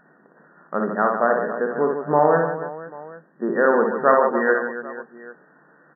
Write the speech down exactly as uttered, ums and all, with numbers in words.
On the outside, if this was smaller, the air would travel here